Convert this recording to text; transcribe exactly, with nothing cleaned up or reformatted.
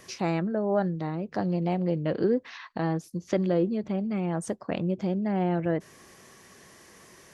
khám luôn đấy, coi người nam người nữ uh, sinh lý như thế nào, sức khỏe như thế nào, rồi